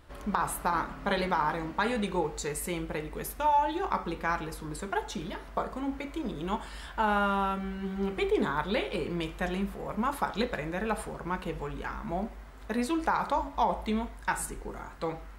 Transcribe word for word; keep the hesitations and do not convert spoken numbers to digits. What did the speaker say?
Basta prelevare un paio di gocce sempre di questo olio, applicarle sulle sopracciglia, poi con un pettinino um, pettinarle e metterle in forma, farle prendere la forma che vogliamo. Risultato ottimo, assicurato.